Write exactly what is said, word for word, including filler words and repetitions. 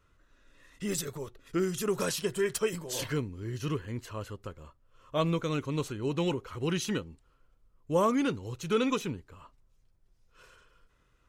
이제 곧 의주로 가시게 될 터이고. 지금 의주로 행차하셨다가 압록강을 건너서 요동으로 가버리시면 왕위는 어찌 되는 것입니까?